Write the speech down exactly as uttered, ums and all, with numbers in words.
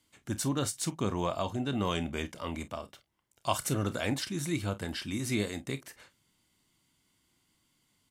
wird so das Zuckerrohr auch in der neuen Welt angebaut. achtzehnhunderteins schließlich hat ein Schlesier entdeckt,